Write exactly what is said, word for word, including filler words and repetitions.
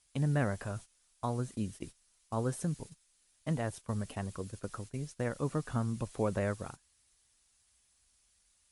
In America, all is easy, all is simple, and as for mechanical difficulties, they are overcome before they arrive.